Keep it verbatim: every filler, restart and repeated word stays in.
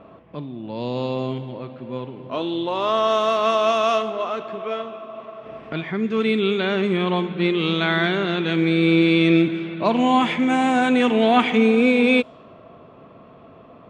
الله أكبر الله أكبر. الحمد لله رب العالمين الرحمن الرحيم